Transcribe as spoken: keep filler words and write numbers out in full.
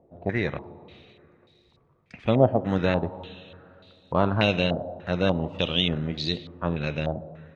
كثيرا، فما حكم ذلك؟ وهل هذا أذان شرعي مجزئ عن الأذان